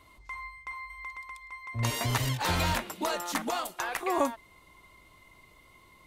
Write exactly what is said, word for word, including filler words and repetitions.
I got what you want.